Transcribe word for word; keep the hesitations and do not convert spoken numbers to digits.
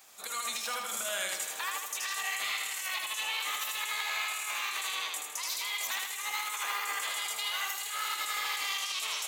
Look at all these shopping bags. I got it!